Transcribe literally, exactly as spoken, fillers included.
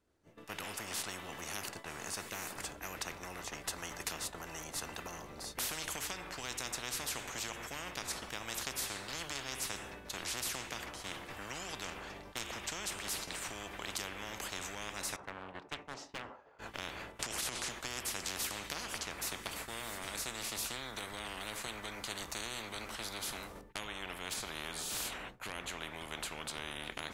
But obviously what we have to do is adapt our technology to meet the customer needs and demands. Ce microphone pourrait être intéressant sur plusieurs points parce qu'il permettrait de se libérer de cette gestion de parc qui est lourde et coûteuse, puisqu'il faut également prévoir un certain nombre de techniciens pour s'occuper de cette gestion de parc. C'est parfois assez difficile d'avoir à la fois une bonne qualité et une bonne prise de son. Our university is gradually moving towards a